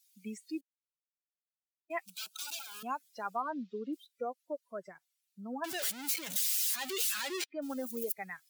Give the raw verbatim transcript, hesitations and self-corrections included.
ᱤᱧᱟᱹᱜ ᱪᱟᱵᱟᱣᱟᱱ ᱫᱩᱨᱤᱵ ᱥᱴᱚᱠ ᱠᱚ ᱠᱷᱚᱡᱟ ᱾ ᱱᱚᱶᱟ ᱫᱚ ᱤᱧ ᱴᱷᱮᱱ ᱟᱹᱰᱤ ᱟᱹᱲᱤᱥ ᱜᱮ ᱢᱚᱱᱮ ᱦᱩᱭ ᱟᱠᱟᱱᱟ ᱾